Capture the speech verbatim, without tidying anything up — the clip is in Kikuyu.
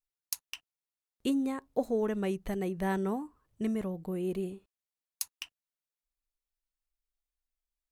Inya ũhũre maita na ithano nĩ mĩrongo ĩrĩ.